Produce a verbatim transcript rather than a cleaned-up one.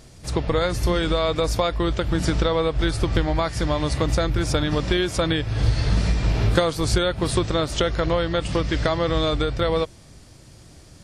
Prvenstvo i da, da svakoj utakmici treba da pristupimo maksimalno skoncentrisani i motivisani. Kao što si rekao, sutra nas čeka novi meč protiv Kameruna gde treba da